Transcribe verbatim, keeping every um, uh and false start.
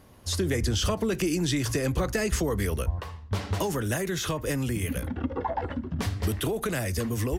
Wetenschappelijke inzichten en praktijkvoorbeelden. Over leiderschap en leren. Betrokkenheid en bevlogenheid.